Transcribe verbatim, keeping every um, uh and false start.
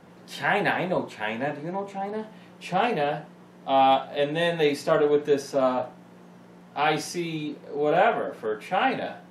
China, I know China. Do you know China? China, uh, and then they started with this uh, I C whatever for China.